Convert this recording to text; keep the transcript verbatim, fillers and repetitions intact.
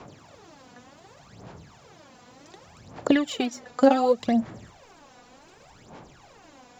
Включить караоке.